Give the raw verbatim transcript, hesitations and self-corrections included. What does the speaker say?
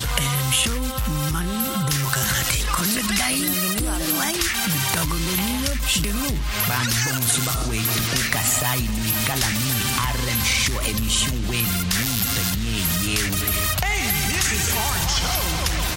L M Show man du ma ko raté kon nag gars yi waay du tàggandoo ñu ñëpp ci déglu bam bon suba wéy du kasaay ni kalami R M Show émission wéy ni te ñee yeewu. Hey, this is our show.